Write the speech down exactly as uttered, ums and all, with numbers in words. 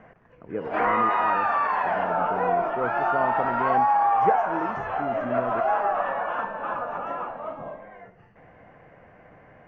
We have a brand new artist that's going to be joining us. First, this song coming in, just released through Gmail.